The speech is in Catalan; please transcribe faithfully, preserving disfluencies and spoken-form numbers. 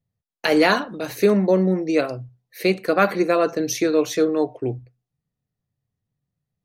Allà va fer un bon mundial, fet que va cridar l'atenció del seu nou club.